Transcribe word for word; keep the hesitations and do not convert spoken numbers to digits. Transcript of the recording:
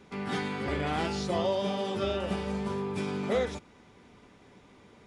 When I saw the first